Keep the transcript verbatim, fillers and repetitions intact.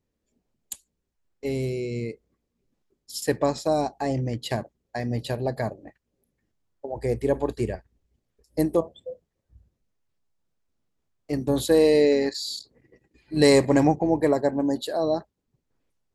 eh, se pasa a enmechar, a enmechar la carne, como que tira por tira. Entonces, entonces le ponemos como que la carne mechada